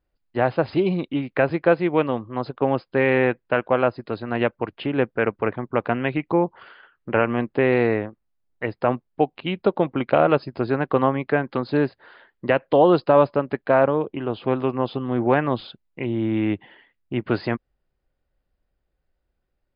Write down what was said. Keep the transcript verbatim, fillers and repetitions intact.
Ya es así y casi, casi, bueno, no sé cómo esté tal cual la situación allá por Chile, pero por ejemplo acá en México realmente está un poquito complicada la situación económica, entonces ya todo está bastante caro y los sueldos no son muy buenos y, y pues siempre